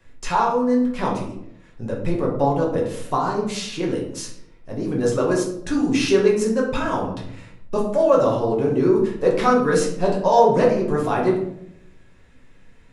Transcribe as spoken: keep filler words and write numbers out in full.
Town and county, and the paper bought up at five shillings, and even as low as two shillings in the pound, before the holder knew that Congress had already provided